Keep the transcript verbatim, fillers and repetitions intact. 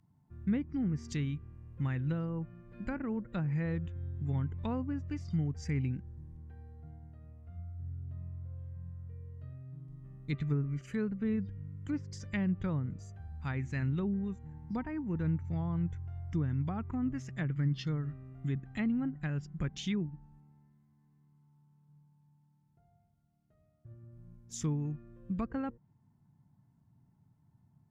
Make no mistake, my love, the road ahead won't always be smooth sailing. It will be filled with twists and turns, highs and lows, but I wouldn't want to embark on this adventure with anyone else but you. So, buckle up.